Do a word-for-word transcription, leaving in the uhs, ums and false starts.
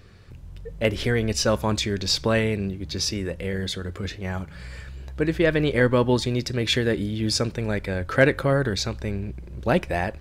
adhering itself onto your display, and you could just see the air sort of pushing out. But if you have any air bubbles, you need to make sure that you use something like a credit card or something like that